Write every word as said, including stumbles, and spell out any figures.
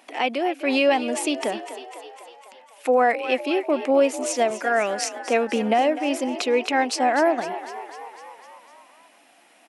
I do it for you and Lucita. For if you were boys instead of girls, there would be no reason to return so early.